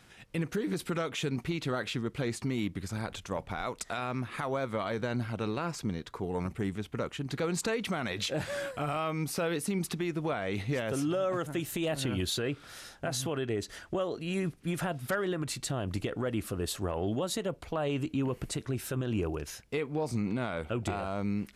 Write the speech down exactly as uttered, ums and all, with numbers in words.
In a previous production, Peter actually replaced me because I had to drop out. Um, however, I then had a last-minute call on a previous production to go and stage manage. um, so it seems to be the way, yes. It's the lure of the theatre, yeah. You see. That's mm-hmm. what it is. Well, you, you've had very limited time to get ready for this role. Was it a play that you were particularly familiar with? It wasn't, no. Oh, dear. Um,